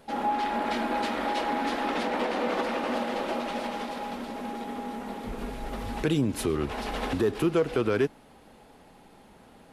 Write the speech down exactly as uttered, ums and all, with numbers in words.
Prințul de Tudor Teodorescu.